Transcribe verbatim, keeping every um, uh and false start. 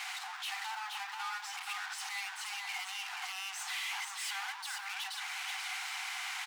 If you're experiencing any of these concerns or just